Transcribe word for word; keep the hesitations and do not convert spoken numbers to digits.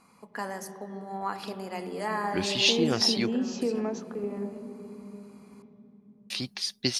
enfocadas como a Le generalidades, fichier ainsi spécifiques